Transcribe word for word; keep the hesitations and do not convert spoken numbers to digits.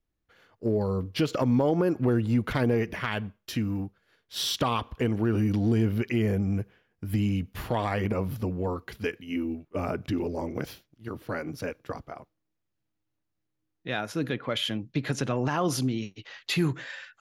or just a moment where you kind of had to stop and really live in the pride of the work that you uh, do along with your friends at Dropout? Yeah, that's a good question, because it allows me to